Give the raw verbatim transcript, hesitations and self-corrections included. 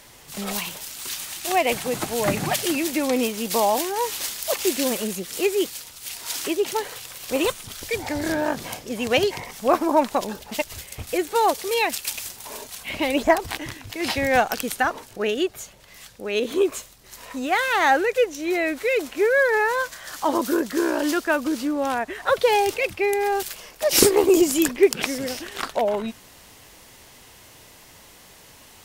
boy. What a good boy. What are you doing, Izzy Ball, huh? What you doing, Izzy? Izzy. Izzy, come on. Ready up. Good girl. Izzy, wait. Whoa, whoa, whoa. Isball, come here. Ready up. Good girl. Okay, stop. Wait. Wait. Yeah, look at you. Good girl. Oh, good girl. Look how good you are. Okay, good girl. Good girl, Izzy. Good girl. Oh,